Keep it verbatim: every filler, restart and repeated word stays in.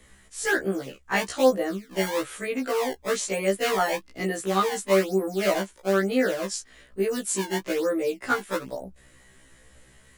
Certainly, I told them they were free to go or stay as they liked, and as long as they were with or near us, we would see that they were made comfortable.